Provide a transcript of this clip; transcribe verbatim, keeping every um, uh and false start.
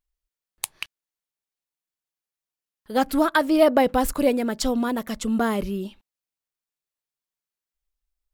Gatua athire bypass kuria nyama choma na kachumbari.